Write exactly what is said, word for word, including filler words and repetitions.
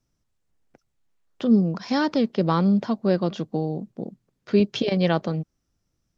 좀 해야 될 게 많다고 해가지고, 뭐, 브이피엔이라든지,